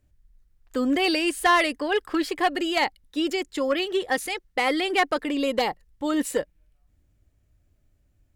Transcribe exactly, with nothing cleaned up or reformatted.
तुं'दे लेई साढ़े कोल खुश खबरी ऐ की जे चोरें गी असें पैह्लें गै पकड़ी लेदा ऐ। पुलस